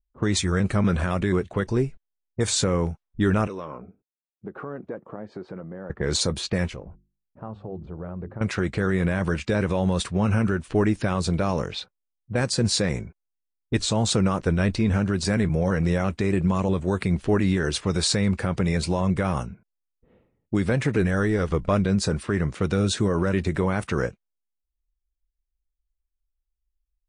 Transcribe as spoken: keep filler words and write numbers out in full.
Increase your income and how to do it quickly? If so, you're not alone. The current debt crisis in America is substantial. Households around the country carry an average debt of almost one hundred forty thousand dollars. That's insane. It's also not the nineteen hundreds anymore, and the outdated model of working forty years for the same company is long gone. We've entered an area of abundance and freedom for those who are ready to go after it.